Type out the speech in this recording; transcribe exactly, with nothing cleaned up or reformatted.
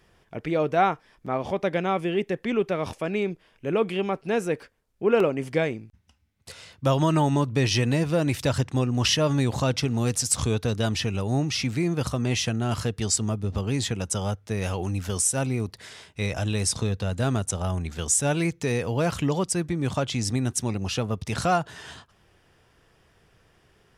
על פי ההודעה, מערכות הגנה אווירית הפילו את הרחפנים ללא גרימת נזק וללא נפגעים. בארמון האומות בז'נבה נפתח אתמול מושב מיוחד של מועצת זכויות האדם של האו"ם, שבעים וחמש שנה אחרי פרסומה בפריז של הצהרת האוניברסליות על זכויות האדם, ההצהרה האוניברסלית. אורח לא רוצה במיוחד שהזמין עצמו למושב הפתיחה,